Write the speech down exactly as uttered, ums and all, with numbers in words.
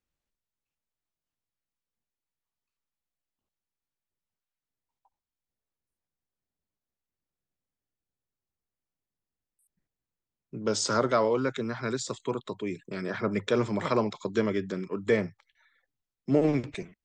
بس هرجع واقول لك ان احنا لسه في طور التطوير، يعني احنا بنتكلم في مرحله متقدمه جدا قدام. ممكن